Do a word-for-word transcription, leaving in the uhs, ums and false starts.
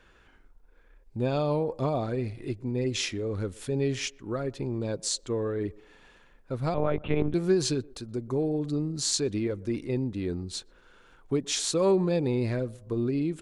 Now I, Ignacio, have finished writing that story of how I came to visit the golden city of the Indians, which so many have believed